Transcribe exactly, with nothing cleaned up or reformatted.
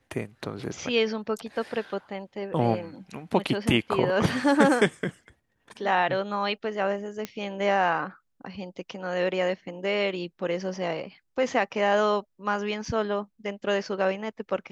Entonces, Sí, bueno, es un poquito prepotente um, en un muchos poquitico. sentidos. Claro, no, y pues ya a veces defiende a, a gente que no debería defender y por eso se, ha- pues se ha quedado más bien solo dentro de su gabinete porque